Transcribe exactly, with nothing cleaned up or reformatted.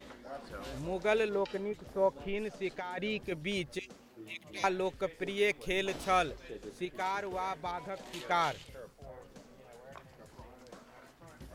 मुगल लोकनिक शौकीन शिकारीक बीच एकटा लोकप्रिय खेल छल शिकार वा बाघक शिकार।